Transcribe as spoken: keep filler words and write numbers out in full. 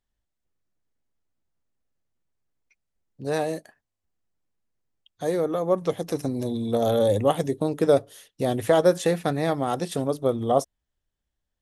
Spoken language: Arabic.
ده ايوه، لا برضه حته ان ال- الواحد يكون كده، يعني في عادات شايفها ان هي ما عادتش مناسبه للعصر